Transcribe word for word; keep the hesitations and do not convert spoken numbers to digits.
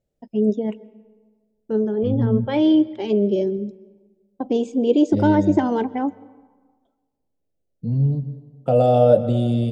Avenger. Nontonin Hmm. sampai ke Endgame. Tapi sendiri suka Ya, nggak sih ya. sama Marvel? Hmm. Kalau di